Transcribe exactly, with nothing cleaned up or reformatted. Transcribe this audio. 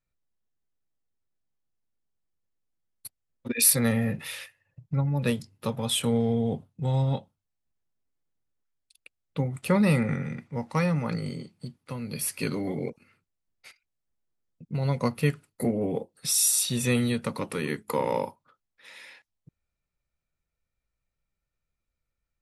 そうですね。今まで行った場所は、と、去年、和歌山に行ったんですけど、まあなんか結構自然豊かというか、